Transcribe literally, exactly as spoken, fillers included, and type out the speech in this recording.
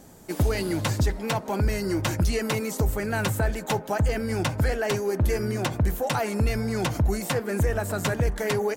kwenyu check ngapa menu ndiye minister of finance alikopa M U vela iwe demu before I name you kuisebenzela sazaleka iwe